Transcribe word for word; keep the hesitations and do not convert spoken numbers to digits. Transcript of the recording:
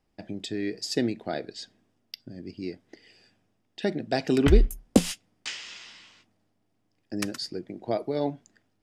mapping to semiquavers over here. Taking it back a little bit, and then it's looping quite well.